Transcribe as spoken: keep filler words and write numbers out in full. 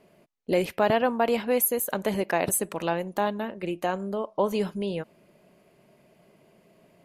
Le dispararon varias veces antes de caerse por la ventana, gritando "¡Oh, Dios mío!